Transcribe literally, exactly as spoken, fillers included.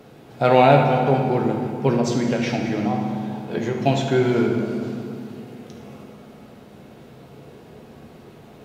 Alors là, pour, pour, pour la suite du championnat, je pense que